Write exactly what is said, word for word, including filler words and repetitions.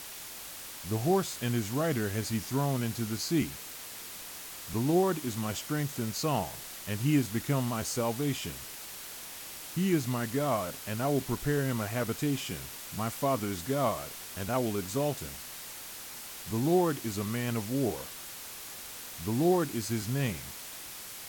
The horse and his rider has he thrown into the sea. The Lord is my strength and song, and he has become my salvation. He is my God, and I will prepare him a habitation, my father's God, and I will exalt him. The Lord is a man of war. The Lord is his name.